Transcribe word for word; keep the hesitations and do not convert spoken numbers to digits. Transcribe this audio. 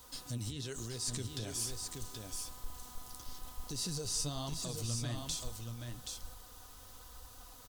and he is at risk of death. This is a psalm of lament.